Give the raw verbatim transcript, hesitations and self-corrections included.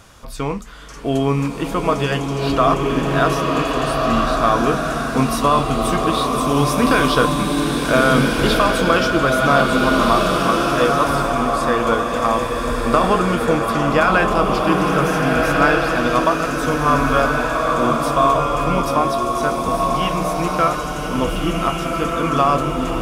Und ich würde mal direkt starten mit den ersten Infos, die ich habe, und zwar bezüglich zu Sneaker-Geschäften. Ähm, ich war zum Beispiel bei Snipes und hab am Anfang gefragt, hey, was für einen Sale werdet ihr haben? Und da wurde mir vom Filialleiter bestätigt, dass sie Snipes eine Rabattaktion haben werden, und zwar fünfundzwanzig Prozent auf jeden Sneaker und auf jeden Artikel im Laden.